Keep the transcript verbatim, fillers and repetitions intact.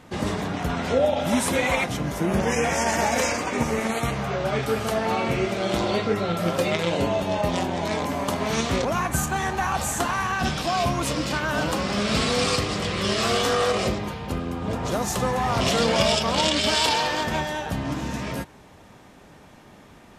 You stay watching through the eyes. Well, I'd stand outside at closing time just to watch her walk on past.